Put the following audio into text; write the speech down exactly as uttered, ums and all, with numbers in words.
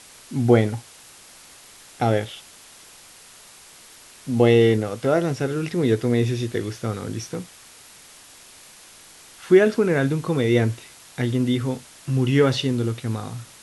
Bueno, a ver. Bueno, te voy a lanzar el último y ya tú me dices si te gusta o no, ¿listo? Fui al funeral de un comediante. Alguien dijo, murió haciendo lo que amaba.